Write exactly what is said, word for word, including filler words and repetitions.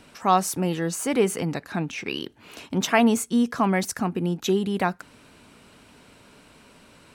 across major cities in the country. And Chinese e-commerce company J D dot com